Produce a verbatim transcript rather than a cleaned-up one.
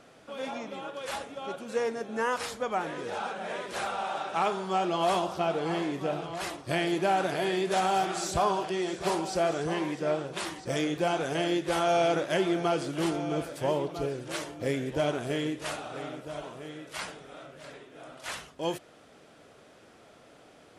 بگیرید که تو ذهنت نقش ببنده. اول آخر حیدر حیدر حیدر ساقی کوثر حیدر حیدر حیدر ای مظلوم فاتح حیدر حیدر حیدر حیدر